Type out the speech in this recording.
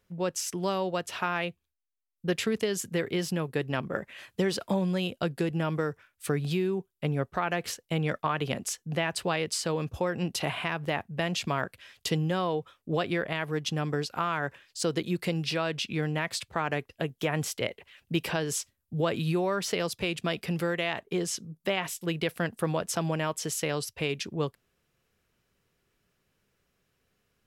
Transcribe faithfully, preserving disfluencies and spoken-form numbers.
what's low, what's high. The truth is there is no good number. There's only a good number for you and your products and your audience. That's why it's so important to have that benchmark, to know what your average numbers are so that you can judge your next product against it. Because what your sales page might convert at is vastly different from what someone else's sales page will